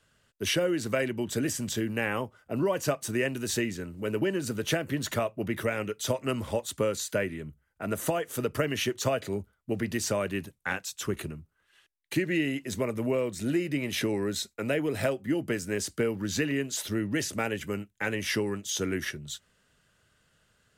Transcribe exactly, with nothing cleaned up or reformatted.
The show is available to listen to now and right up to the end of the season, when the winners of the Champions Cup will be crowned at Tottenham Hotspur Stadium and the fight for the Premiership title will be decided at Twickenham. Q B E is one of the world's leading insurers, and they will help your business build resilience through risk management and insurance solutions.